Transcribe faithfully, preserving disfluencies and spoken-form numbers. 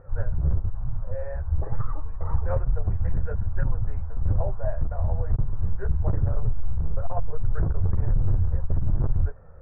success. And we, we noticed that we needed a facility to, to hold that, not only in this play though, but also to bring those in.